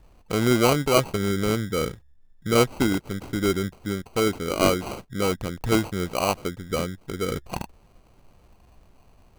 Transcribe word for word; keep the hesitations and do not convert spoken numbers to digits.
Only one blessing remained though. Mercy is considered instant fatal as no temptation is offered to them for this.